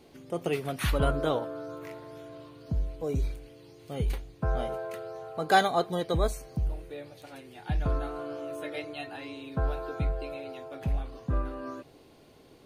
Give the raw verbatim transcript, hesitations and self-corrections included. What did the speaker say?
Ito three months pa lang daw. Uy. Uy. Uy. Magkano out mo nito, boss? Compare mo sa kanya. Ano, nang sa ganyan ay one to fifty ngayon yan pag umabot mo ng